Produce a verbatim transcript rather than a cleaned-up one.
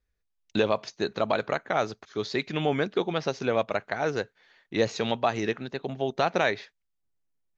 levar pro trabalho pra casa, porque eu sei que no momento que eu começasse a levar pra casa, ia ser uma barreira que não tem como voltar atrás.